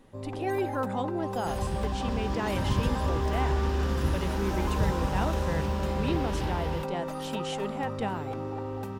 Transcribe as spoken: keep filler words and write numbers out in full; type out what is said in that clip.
to carry her home with us, that she may die a shameful death. But if we return without her, we must die the death she should have died.